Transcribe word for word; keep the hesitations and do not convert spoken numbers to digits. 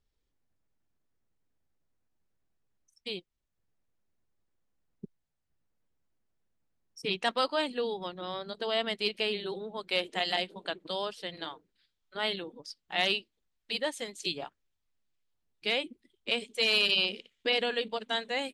Sí, sí, tampoco es lujo, no, no te voy a mentir que hay lujo, que está el iPhone catorce, no, no hay lujos, hay vida sencilla, ¿ok? Este, pero lo importante es